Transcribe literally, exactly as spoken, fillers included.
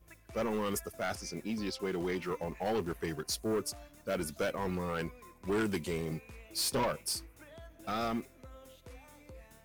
BetOnline is the fastest and easiest way to wager on all of your favorite sports. That is BetOnline, where the game starts. Um,